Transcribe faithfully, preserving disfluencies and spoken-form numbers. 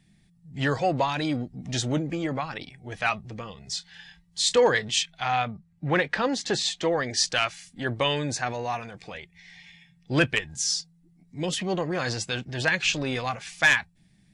your whole body just wouldn't be your body without the bones. Storage. Uh, when it comes to storing stuff, your bones have a lot on their plate. Lipids. Most people don't realize this. There's actually a lot of fat